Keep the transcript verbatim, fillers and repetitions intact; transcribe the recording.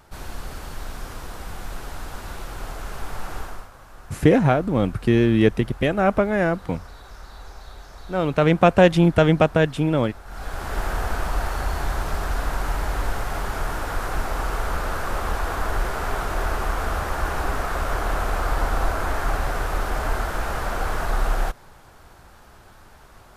Ferrado, mano, porque ia ter que penar pra ganhar, pô. Não, não tava empatadinho, tava empatadinho, não.